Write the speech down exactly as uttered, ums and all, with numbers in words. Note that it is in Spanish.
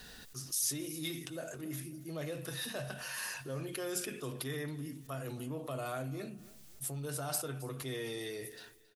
Sí, y la- i- imagínate, la única vez que toqué en, vi- pa- en vivo para alguien fue un desastre porque